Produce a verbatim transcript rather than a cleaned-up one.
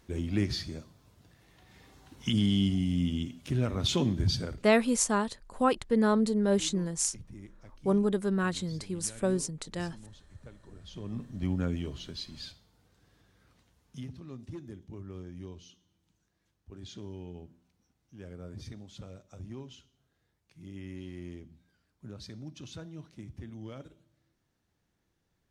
la Iglesia. Y que es la razón de ser. There he sat, quite benumbed and motionless. One would have imagined he was frozen to death. De una diócesis. Y esto lo entiende el pueblo de Dios. Por eso le agradecemos a, a Dios que, bueno, hace muchos años que este lugar